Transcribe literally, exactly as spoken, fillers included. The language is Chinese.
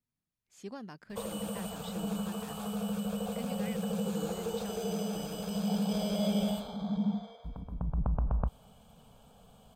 习惯把课室里的大小事无关谈好。根据感染科副主任邵丽云回忆。